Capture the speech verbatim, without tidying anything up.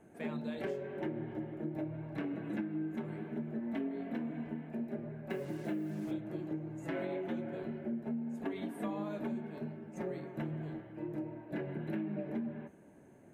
foundation. Open, three open, three five open, three open.